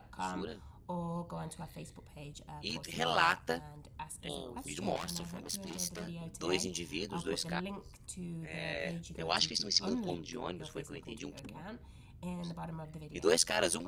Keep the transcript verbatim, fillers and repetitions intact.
Or go onto our Facebook page, uh, e relata, um vídeo mostra, de forma explícita, dois indivíduos, dois caras. É, eu acho que eles estão em cima do ponto de ônibus, foi que eu entendi um pouco. E dois caras, um